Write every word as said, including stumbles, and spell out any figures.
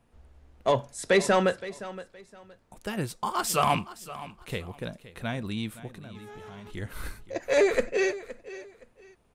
Oh, space helmet. Space helmet. Space helmet. Oh, that is awesome. Awesome. Okay, what can I can I leave? What can I leave behind here?